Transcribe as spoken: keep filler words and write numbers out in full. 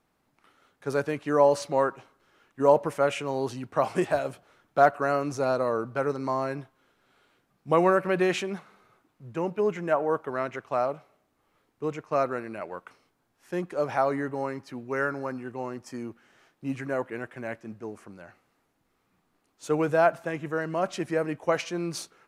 Because I think you're all smart, you're all professionals, you probably have backgrounds that are better than mine. My one recommendation, don't build your network around your cloud. Build your cloud around your network. Think of how you're going to, where and when you're going to need your network interconnect and build from there. So with that, thank you very much. If you have any questions